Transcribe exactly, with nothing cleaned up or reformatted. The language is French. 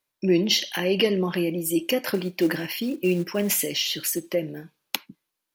Munch a également réalisé quatre lithographies et une pointe sèche sur ce thème.